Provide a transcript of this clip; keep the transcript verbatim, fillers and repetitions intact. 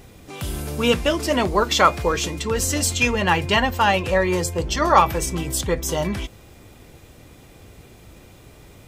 We have built in a workshop portion to assist you in identifying areas that your office needs scripts in